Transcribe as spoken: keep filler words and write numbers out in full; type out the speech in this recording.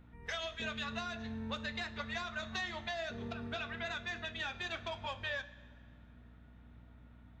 Quer ouvir a verdade? Você quer que eu me abra? Eu tenho medo. Pela primeira vez na minha vida eu estou com medo.